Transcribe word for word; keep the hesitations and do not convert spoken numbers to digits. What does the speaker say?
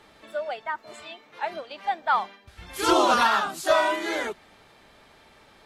则伟大复兴而努力奋斗。祝党生日